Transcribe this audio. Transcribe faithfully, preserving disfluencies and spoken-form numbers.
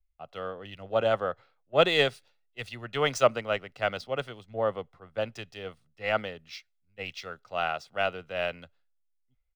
or, or you know, whatever. What if if you were doing something like the chemist? What if it was more of a preventative damage nature class rather than